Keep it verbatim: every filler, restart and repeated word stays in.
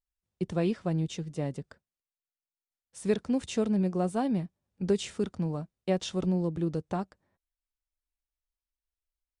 И твоих вонючих дядек. Сверкнув черными глазами, дочь фыркнула и отшвырнула блюдо так,